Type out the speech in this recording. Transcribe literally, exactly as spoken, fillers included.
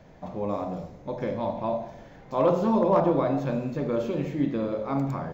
波拉的 ，OK 哈、哦，好，好了之后的话就完成这个顺序的安排。